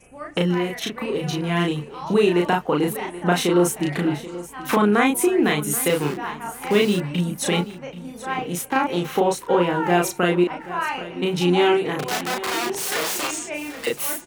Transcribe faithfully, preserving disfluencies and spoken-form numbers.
electrical engineering wey e later collect bachelor's degree. For nineteen ninety-seven, when e be twenty, e start im first oil and gas private engineering and